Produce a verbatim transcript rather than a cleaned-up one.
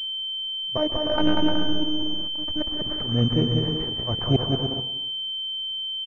Instrumente, Temperatur.